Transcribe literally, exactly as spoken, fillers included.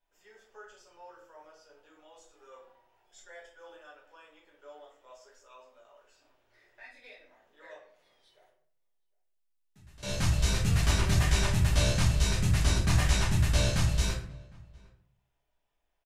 If you purchase a motor from us and do most of the scratch building on the plane, you can build one for about six thousand dollars. Thanks again, Mark. You're welcome.